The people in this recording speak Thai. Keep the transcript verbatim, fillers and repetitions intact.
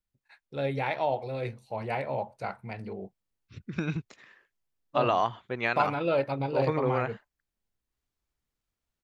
เลยย้ายออกเลยขอย้ายออกจากแมนยู เอออ๋อเหรอเป็นงั้นเหรอตอนนั้นเลยตอนนั้นเลยผมเพิ่งรู้นะประมาณแบบ